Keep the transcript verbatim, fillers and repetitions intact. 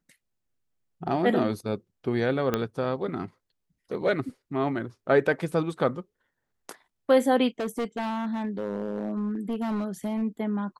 Ah, bueno, Pero o sea, tu vida laboral está buena. Está bueno, más o menos. ¿Ahorita qué estás buscando? pues ahorita estoy trabajando, mm, digamos, en tema